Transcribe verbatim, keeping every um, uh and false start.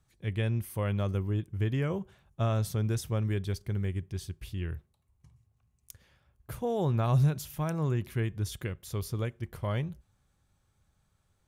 again for another video. Uh, so in this one, we are just going to make it disappear. Cool. Now let's finally create the script. So select the coin.